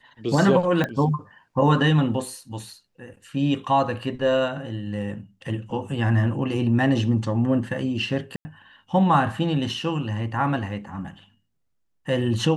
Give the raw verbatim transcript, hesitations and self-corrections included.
وانا بقول بالظبط لك هو بالظبط. هو دايما بص بص في قاعده كده، ال ال يعني هنقول ايه، المانجمنت عموما في اي شركه هم عارفين ان الشغل هيتعمل هيتعمل الشغل